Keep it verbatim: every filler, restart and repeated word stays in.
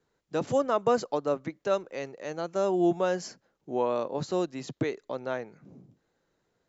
The phone numbers of the victim and another woman's were also displayed online